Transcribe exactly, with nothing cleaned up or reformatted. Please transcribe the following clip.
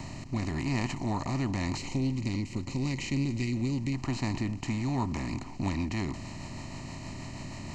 Whether it or other banks hold them for collection, they will be presented to your bank when due.